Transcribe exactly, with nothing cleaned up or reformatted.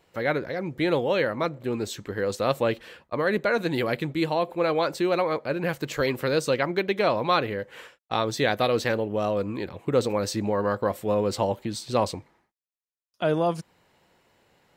I gotta, I gotta being a lawyer. I'm not doing this superhero stuff. Like, I'm already better than you. I can be Hulk when I want to. I don't, I didn't have to train for this. Like, I'm good to go. I'm out of here. Um, so yeah, I thought it was handled well. And, you know, who doesn't want to see more Mark Ruffalo as Hulk? He's, he's awesome. I love